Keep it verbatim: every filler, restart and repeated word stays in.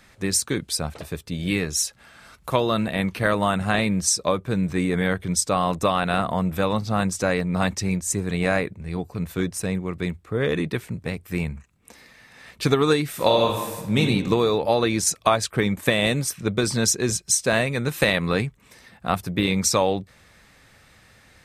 their scoops after fifty years. Colin and Caroline Haynes opened the American-style diner on Valentine's Day in nineteen seventy-eight. The Auckland food scene would have been pretty different back then. To the relief of many loyal Ollie's ice cream fans, the business is staying in the family after being sold